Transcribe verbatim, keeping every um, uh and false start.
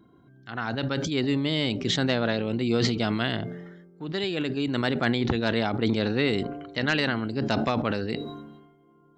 ஆனா அத பத்தி எதுவுமே கிருஷ்ணதேவராயர் வந்து யோசிக்காம, குதிரைகளுக்கு இந்த மாரி பண்ணிக்கிட்டு இருக்காரே அப்படிங்கிறது தெனாலிராமனுக்கு தப்பா படுது.